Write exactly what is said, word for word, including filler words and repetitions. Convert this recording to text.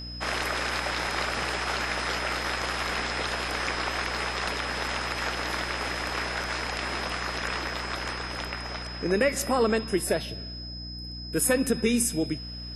In the next parliamentary session, the centrepiece will be